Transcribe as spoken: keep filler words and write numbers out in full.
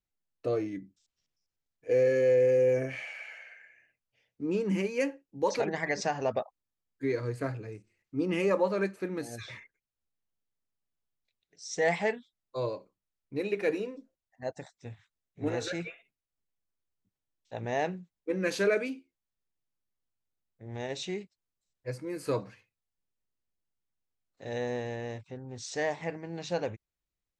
طيب. آه... مين هي بطلة اسألني حاجة فيلم؟ سهلة بقى. اوكي اهي سهلة اهي. مين هي بطلة فيلم ماشي. الساحر؟ الساحر. اه. نيللي كريم، هتختار. منى ماشي. زكي، تمام. منى شلبي، ماشي. ياسمين صبري. آه فيلم الساحر منة شلبي.